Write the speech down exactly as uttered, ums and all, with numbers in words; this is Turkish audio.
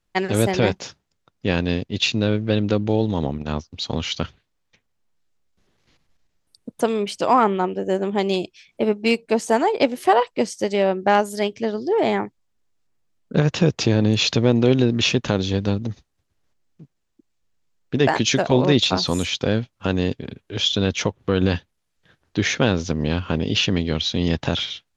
Yani Evet seni. evet. Yani içinde benim de boğulmamam lazım sonuçta. Tamam işte o anlamda dedim. Hani evi büyük gösteren evi ferah gösteriyor. Bazı renkler oluyor ya. Evet evet, yani işte ben de öyle bir şey tercih ederdim. Bir de Ben de küçük olduğu o için tarz. sonuçta ev, hani üstüne çok böyle düşmezdim ya. Hani işimi görsün yeter